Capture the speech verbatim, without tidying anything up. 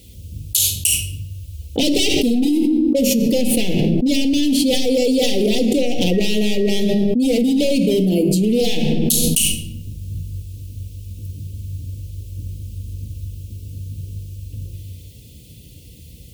Ọjọ́ kìíní oṣù kẹfà ni a máa ń ṣe ayẹyẹ àyájọ́ àwa ara wa ní orílẹ̀-èdè Nàìjíríà.